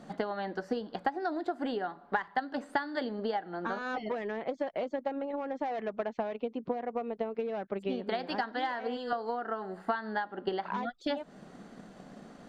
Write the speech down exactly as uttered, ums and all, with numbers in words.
en este momento, sí. Está haciendo mucho frío. Va, está empezando el invierno, entonces... Ah, bueno, eso eso también es bueno saberlo, para saber qué tipo de ropa me tengo que llevar, porque... Sí, tráete campera, abrigo, gorro, bufanda, porque las noches...